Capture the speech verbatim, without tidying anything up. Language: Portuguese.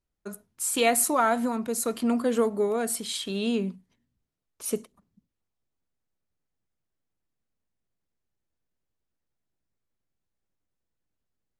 Se é suave uma pessoa que nunca jogou assistir, se...